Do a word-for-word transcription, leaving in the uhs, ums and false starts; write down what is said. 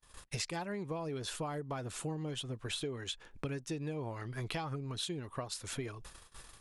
A scattering volley was fired by the foremost of the pursuers, but it did no harm, and Calhoun was soon across the field.